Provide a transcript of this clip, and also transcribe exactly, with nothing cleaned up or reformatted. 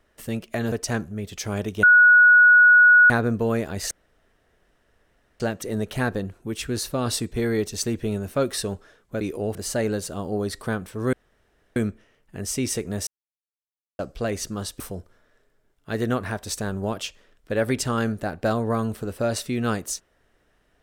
think and attempt me to try it again. Cabin boy, I slept in the cabin, which was far superior to sleeping in the forecastle, where the or the sailors are always cramped for room, and seasickness in that place must be full. I did not have to stand watch, but every time that bell rung for the first few nights,